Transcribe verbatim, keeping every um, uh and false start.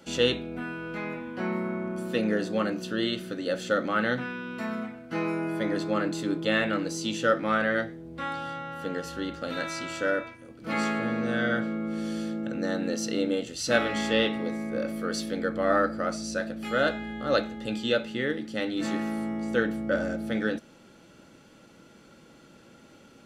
shape, fingers one and three for the F sharp minor, fingers one and two again on the C sharp minor, finger three playing that C sharp, open the string there, and then this A major seven shape with the first finger bar across the second fret. I like the pinky up here. You can use your third uh, finger in